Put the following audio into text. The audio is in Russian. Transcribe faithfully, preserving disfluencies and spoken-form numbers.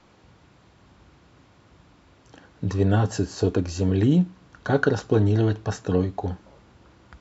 двенадцать соток земли как распланировать постройку